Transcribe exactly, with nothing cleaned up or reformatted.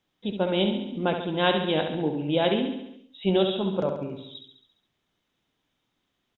equipament, maquinària i mobiliari, si no són propis.